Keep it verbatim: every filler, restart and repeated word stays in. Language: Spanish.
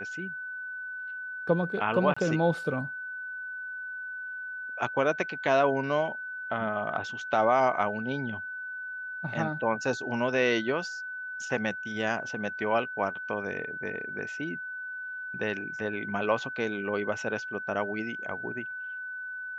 Sí, ¿Cómo que, algo cómo que el así. monstruo? Acuérdate que cada uno ah, asustaba a un niño. Ajá. Entonces uno de ellos se metía, se metió al cuarto de, de, de Sid, del, del maloso que lo iba a hacer explotar a Woody, a Woody.